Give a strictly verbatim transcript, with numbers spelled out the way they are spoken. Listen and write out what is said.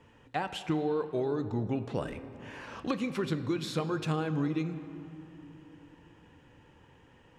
App Store or Google Play. Looking for some good summertime reading?